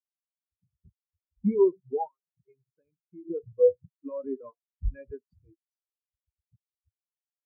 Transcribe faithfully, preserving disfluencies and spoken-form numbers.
He was born in Saint Petersburg, Florida, United States.